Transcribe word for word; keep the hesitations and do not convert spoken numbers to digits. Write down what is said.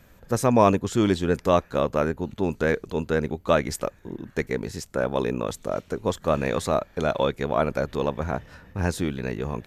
Tätä samaa niin kuin syyllisyyden taakkaa tai kun tuntee, tuntee niin kuin kaikista tekemisistä ja valinnoista, että koskaan ei osaa elää oikein, vaan aina täytyy olla vähän, vähän syyllinen johonkin.